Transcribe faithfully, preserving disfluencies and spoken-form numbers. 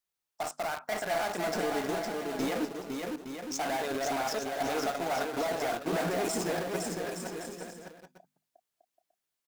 pas praktek ternyata cuma suruh duduk diam diam diam sadari udara masuk baru udah keluar dua jam udah beres.